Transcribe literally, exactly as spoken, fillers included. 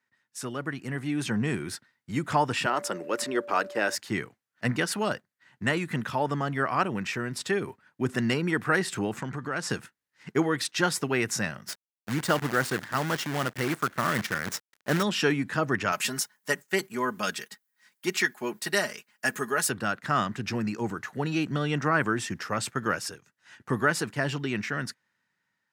Celebrity interviews or news, you call the shots on what's in your podcast queue. And guess what? Now you can call them on your auto insurance too with the Name Your Price tool from Progressive. It works just the way it sounds. You tell Progressive how much you want to pay for car insurance, and they'll show you coverage options that fit your budget. Get your quote today at Progressive dot com to join the over twenty-eight million drivers who trust Progressive. Progressive Casualty Insurance.